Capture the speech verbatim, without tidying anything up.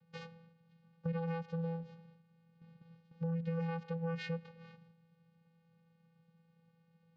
We don't have to move. We do have to worship.